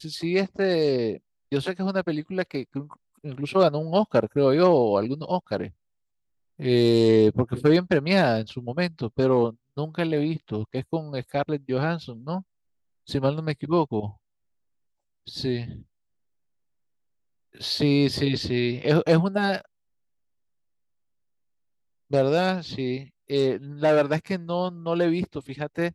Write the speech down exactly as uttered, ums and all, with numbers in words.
sí, sí, este, yo sé que es una película que, que incluso ganó un Oscar, creo yo, o algunos Oscars, eh, porque fue bien premiada en su momento, pero nunca la he visto, que es con Scarlett Johansson, ¿no? Si mal no me equivoco. Sí, sí, sí, sí. Es, es una, ¿verdad? Sí. Eh, la verdad es que no, no la he visto, fíjate.